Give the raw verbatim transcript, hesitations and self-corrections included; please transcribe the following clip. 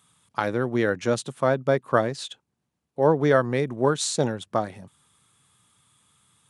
Either we are justified by Christ, or we are made worse sinners by him.